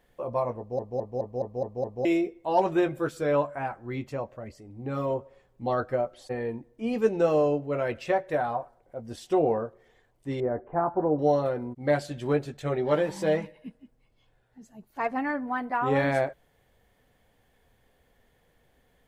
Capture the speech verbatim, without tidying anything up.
About a blah, blah, blah, blah, blah, blah, blah. All of them for sale at retail pricing, no markups. And even though when I checked out of the store, the uh, Capital One message went to Tony. What did it say? It was like five hundred one dollars. Yeah.